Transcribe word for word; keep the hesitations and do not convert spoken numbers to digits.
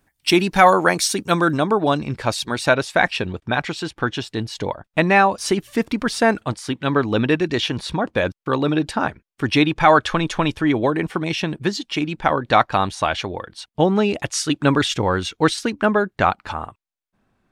J D Power ranks Sleep Number number one in customer satisfaction with mattresses purchased in-store. And now, save fifty percent on Sleep Number limited edition smart beds for a limited time. For J D Power twenty twenty-three award information, visit j d power dot com slash awards. Only at Sleep Number stores or sleep number dot com.